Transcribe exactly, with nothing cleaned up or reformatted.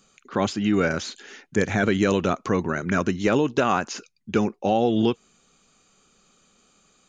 across the U S that have a yellow dot program. Now, the yellow dots don't all look